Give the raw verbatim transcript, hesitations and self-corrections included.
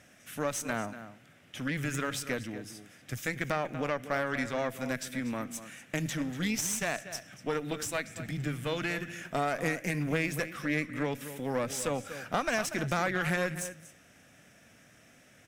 for us now to revisit our schedules, to think about what our priorities are for the next few months, and to reset what it looks like to be devoted uh, in, in ways that create growth for us. So I'm going to ask you to bow your heads.